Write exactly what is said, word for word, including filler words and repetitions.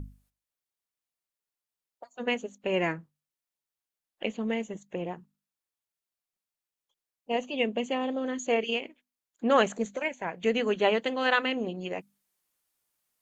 Eso me desespera, eso me desespera. Sabes que yo empecé a verme una serie, no, es que estresa. Yo digo, ya yo tengo drama en mi vida.